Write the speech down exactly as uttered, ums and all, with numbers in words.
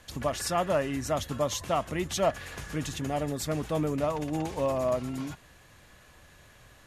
baš sada i zašto baš ta priča. Pričat ćemo naravno o svemu tome u, u, u